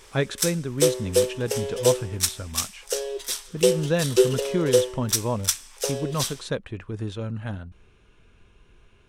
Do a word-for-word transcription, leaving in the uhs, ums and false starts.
I explained the reasoning which led me to offer him so much, but even then, from a curious point of honour, he would not accept it with his own hand.